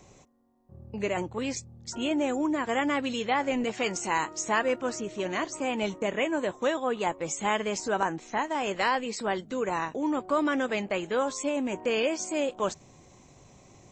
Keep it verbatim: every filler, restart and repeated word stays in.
Granqvist tiene una gran habilidad en defensa, sabe posicionarse en el terreno de juego y a pesar de su avanzada edad y su altura, uno coma noventa y dos metros,